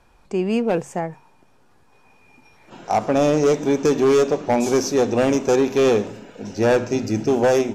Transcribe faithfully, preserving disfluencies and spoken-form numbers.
TV Valsad. આપણે એક રીતે જોઈએ તો કોંગ્રેસી અગ્રણી તરીકે જ્યારથી જીતુભાઈ